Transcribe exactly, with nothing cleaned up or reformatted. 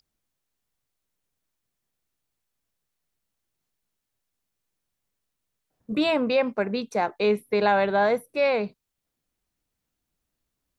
Bien, bien, por dicha. Este, la verdad es que